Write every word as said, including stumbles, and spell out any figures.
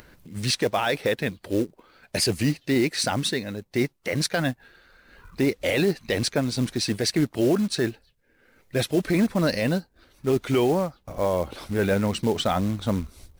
Vi skal bare ikke have den bro. Altså vi, det er ikke samsingerne, det er danskerne. Det er alle danskerne, som skal sige, hvad skal vi bruge den til? Lad os bruge pengene på noget andet. Noget klogere. Og vi har lavet nogle små sange, som